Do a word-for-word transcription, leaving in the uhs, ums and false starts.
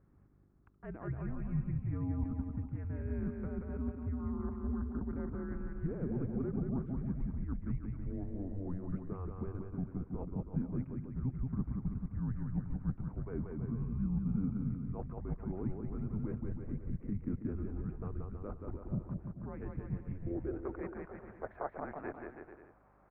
And are you using skills to get a medal of your force or whatever? Yeah, well, like, whatever works for you. You're basing more and more and more, you understand when it's focused on something. Like, like, you look for the obscure, you look for it to come out. Not come out dry, when it's wet, when it's cake again, and understanding that that's what right. And you need more minutes. Okay, okay, okay.